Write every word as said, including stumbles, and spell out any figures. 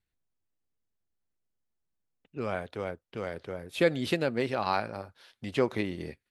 对对对对，像你现在没小孩啊，你就可以。